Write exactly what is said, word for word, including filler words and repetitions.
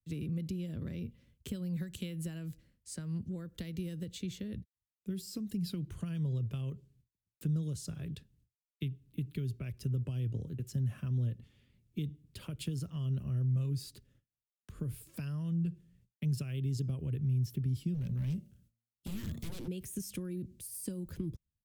Medea, right? Killing her kids out of some warped idea that she should. There's something so primal about familicide. It it goes back to the Bible. It's in Hamlet. It touches on our most profound anxieties about what it means to be human, right? Yeah, and it makes the story so complete.